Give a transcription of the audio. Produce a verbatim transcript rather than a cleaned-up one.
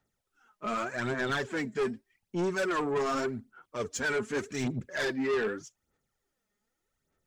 Uh, and, and I think that even a run of ten or fifteen bad years